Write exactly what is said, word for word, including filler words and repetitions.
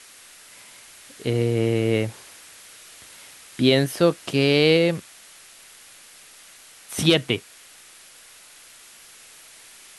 Eh, Pienso que siete.